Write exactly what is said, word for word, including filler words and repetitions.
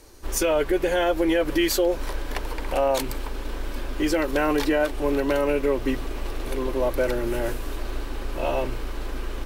It's uh, good to have when you have a diesel. Um, these aren't mounted yet. When they're mounted, it'll be it'll look a lot better in there. Um,